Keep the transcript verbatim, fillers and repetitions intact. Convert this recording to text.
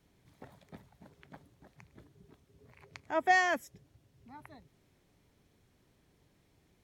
How fast? Nothing.